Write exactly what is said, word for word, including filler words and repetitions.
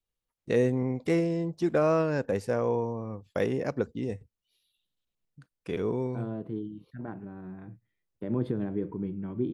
Vậy cái trước đó tại sao phải áp lực dữ vậy? Kiểu Ờ, thì căn bản là cái môi trường làm việc của mình nó bị